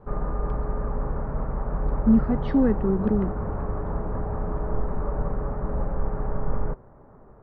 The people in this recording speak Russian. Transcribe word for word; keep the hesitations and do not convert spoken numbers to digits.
Не хочу эту игру.